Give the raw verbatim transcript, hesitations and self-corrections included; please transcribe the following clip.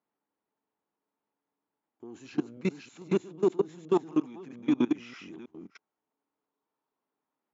Он сейчас бесит, сюда, сюда, сюда, сюда прыгает и делает щепаешь.